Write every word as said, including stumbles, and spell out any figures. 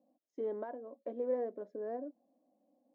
Sin embargo, es libre de proceder